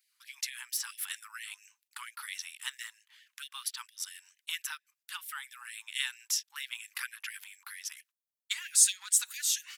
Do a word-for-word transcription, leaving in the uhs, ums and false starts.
looking to himself in the ring, going crazy, and then Bilbo stumbles in, ends up pilfering the ring and leaving and kind of driving him crazy. Yeah, so what's the question?